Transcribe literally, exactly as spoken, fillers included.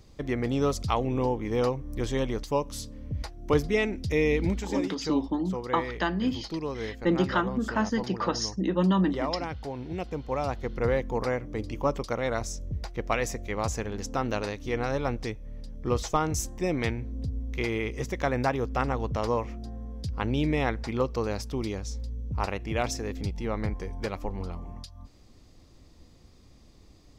Bienvenidos a un nuevo video, yo soy Elliot Fox. Pues bien, eh, mucho se ha dicho sobre auch dann nicht, el futuro de wenn die Krankenkasse die Kosten übernommen hätte. Y ahora con una temporada que prevé correr veinticuatro carreras, que parece que va a ser el estándar de aquí en adelante, los fans temen que este calendario tan agotador anime al piloto de Asturias a retirarse definitivamente de la Fórmula uno.